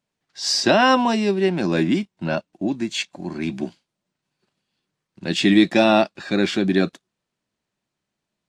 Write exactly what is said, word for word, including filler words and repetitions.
Самое время ловить на удочку рыбу. На червяка хорошо берет